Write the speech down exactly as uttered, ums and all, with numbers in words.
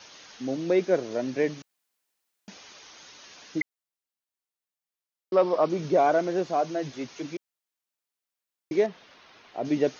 मुंबई का run rate मतलब अभी ग्यारह में से सात मैच जीत चुकी है, ठीक है। अभी जब